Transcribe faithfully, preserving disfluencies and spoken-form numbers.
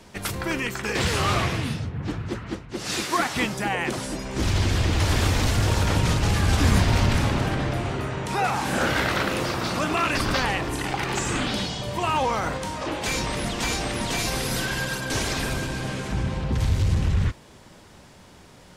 Let's finish this! Bracken dance! Clematis dance! Flower!